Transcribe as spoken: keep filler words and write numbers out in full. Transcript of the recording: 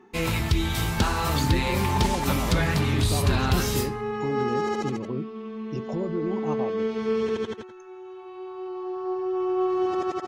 probablement arabe.